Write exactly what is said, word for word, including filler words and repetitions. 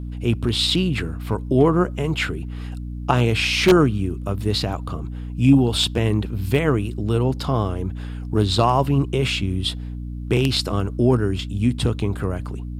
a procedure for order entry, I assure you of this outcome. You will spend very little time resolving issues based on orders you took incorrectly.